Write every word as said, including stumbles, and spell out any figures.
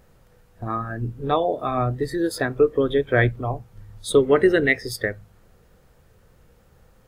Uh, now uh, this is a sample project right now. So what is the next step?